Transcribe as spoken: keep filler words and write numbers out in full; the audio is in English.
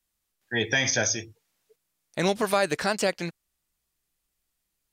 Great. Thanks, Jesse. And we'll provide the contact information